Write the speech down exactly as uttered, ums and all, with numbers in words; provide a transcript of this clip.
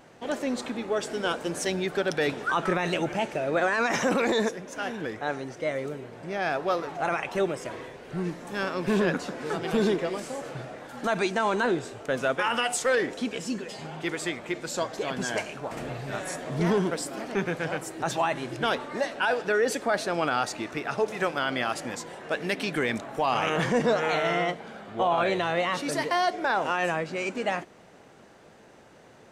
A lot of things could be worse than that, than saying you've got a big... I could have had little pecker. Exactly. That would have been scary, wouldn't it? Yeah, well... I'd have had to kill myself. Yeah, oh shit. Does that mean I should kill myself? No, but no one knows. Depends how big. Ah, that's true. Keep it a secret. Keep it a secret. Keep the socks Get down a prosthetic there. One. That's, yeah, prosthetic. That's, that's what I did. No, I, there is a question I want to ask you, Pete. I hope you don't mind me asking this, but Nikki Graham, why? uh, why? Oh, you know, it happened. She's a head melt. I know, she, it did happen.